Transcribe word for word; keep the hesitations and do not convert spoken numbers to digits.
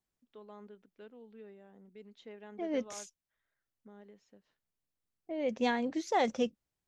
Dolandırdıkları oluyor yani. Benim çevremde de var Evet. maalesef. Evet yani güzel tek